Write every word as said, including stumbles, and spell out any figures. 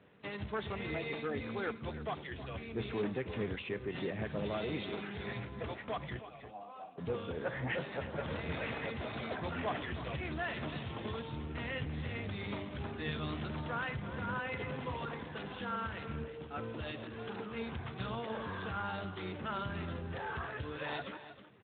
And first, let me make it very clear. Go fuck yourself. This were a dictatorship, it'd be a heck of a lot easier. Go fuck yourself. A dictator. Go fuck yourself. Hey, let's push and Cheney live on the bright side of morning sunshine. Our pledge is to leave no child behind.